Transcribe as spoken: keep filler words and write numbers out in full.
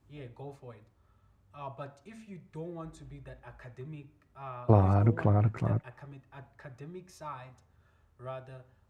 yeah, go for it. Uh, but if you don't want to be that academic, uh, if you Claro, don't want claro, that claro. academic, academic side, rather,